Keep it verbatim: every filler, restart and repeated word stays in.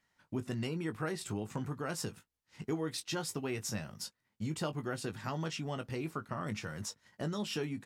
with the Name Your Price tool from Progressive. It works just the way it sounds. You tell Progressive how much you want to pay for car insurance, and they'll show you